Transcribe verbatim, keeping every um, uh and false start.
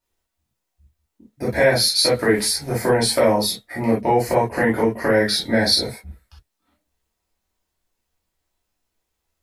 The pass separates the Furnace Fells from the Bowfell-Crinkled Crags Massif.